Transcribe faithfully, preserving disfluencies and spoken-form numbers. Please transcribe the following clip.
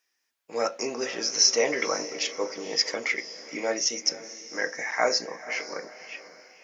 While English is the standard language spoken in his country, the United States of America has no official language.